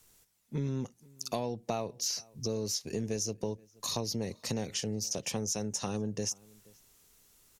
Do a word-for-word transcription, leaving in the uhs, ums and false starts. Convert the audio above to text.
Mm, all about those invisible cosmic connections that transcend time and distance.